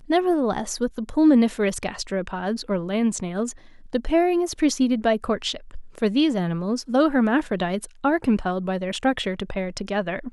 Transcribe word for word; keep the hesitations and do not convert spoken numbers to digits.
Nevertheless, with the pulmoniferous gastropods, or land snails, the pairing is preceded by courtship. For these animals, though hermaphrodites, are compelled by their structure to pair together.